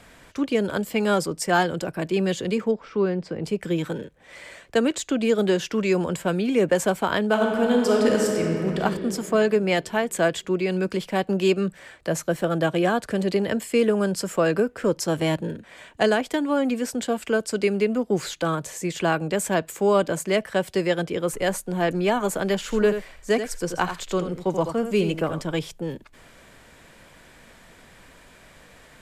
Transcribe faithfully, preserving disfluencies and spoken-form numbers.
Studienanfänger sozial und akademisch in die Hochschulen zu integrieren. Damit Studierende Studium und Familie besser vereinbaren können, sollte es dem Gutachten zufolge mehr Teilzeitstudienmöglichkeiten geben. Das Referendariat könnte den Empfehlungen zufolge kürzer werden. Erleichtern wollen die Wissenschaftler zudem den Berufsstart. Sie schlagen deshalb vor, dass Lehrkräfte während ihres ersten halben Jahres an der Schule sechs bis acht Stunden pro Woche weniger unterrichten.